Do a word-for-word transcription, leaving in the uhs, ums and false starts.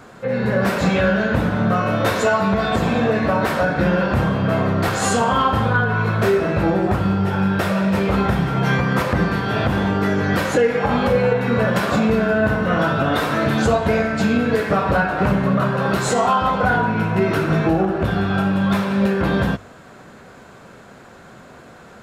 Só quer te levar pra cama, só pra me ter um pouco.